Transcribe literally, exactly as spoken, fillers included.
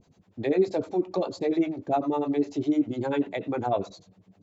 There is a food court selling Kamameshi behind Edmund's house